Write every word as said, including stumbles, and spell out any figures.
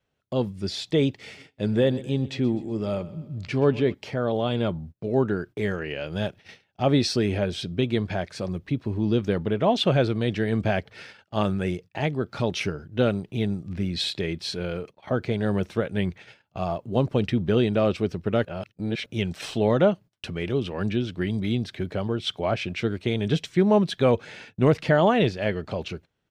of the state, and then into the Georgia-Carolina border area. And that obviously has big impacts on the people who live there, but it also has a major impact on the agriculture done in these states. Uh, Hurricane Irma threatening uh, one point two billion dollars worth of production uh, in Florida. Tomatoes, oranges, green beans, cucumbers, squash, and sugarcane. And just a few moments ago, North Carolina's agriculture